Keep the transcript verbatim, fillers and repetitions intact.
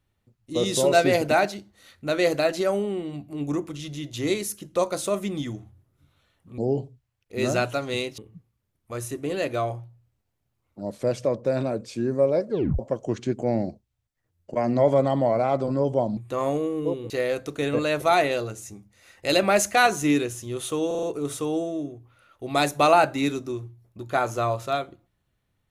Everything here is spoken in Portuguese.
Isso, Pessoal na se. verdade, na verdade é um, um grupo de D Js que toca só vinil. Oh, né? Exatamente. Vai ser bem legal. Uma festa alternativa legal para curtir com, com a nova namorada, o novo amor. Então, é, eu tô querendo levar ela, assim. Ela é mais caseira, assim. Eu sou, eu sou o, o mais baladeiro do, do casal, sabe?